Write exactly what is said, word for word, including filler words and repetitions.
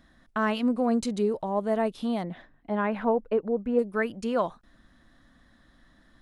I am going to do all that I can, and I hope it will be a great deal.